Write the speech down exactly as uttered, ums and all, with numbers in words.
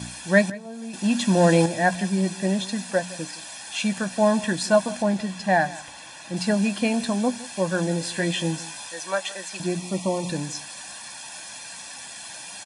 Regularly each morning after he had finished his breakfast, she performed her self-appointed task, until he came to look for her ministrations as much as he did for Thornton's.